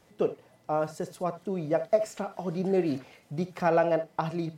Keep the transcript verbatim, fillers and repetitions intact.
uh, sesuatu yang extraordinary di kalangan ahli